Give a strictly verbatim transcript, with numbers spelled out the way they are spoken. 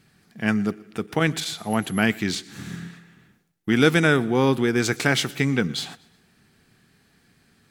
And the, the point I want to make is we live in a world where there's a clash of kingdoms.